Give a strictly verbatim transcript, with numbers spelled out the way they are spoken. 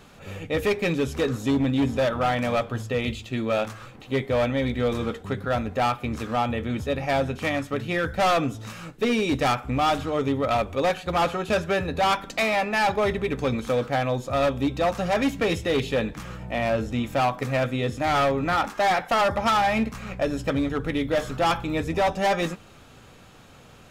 If it can just get zoom and use that Rhino upper stage to uh, to get going, maybe do a little bit quicker on the dockings and rendezvous, it has a chance. But here comes the docking module, or the uh, electrical module, which has been docked and now going to be deploying the solar panels of the Delta Heavy space station, as the Falcon Heavy is now not that far behind, as it's coming in for a pretty aggressive docking, as the Delta Heavy is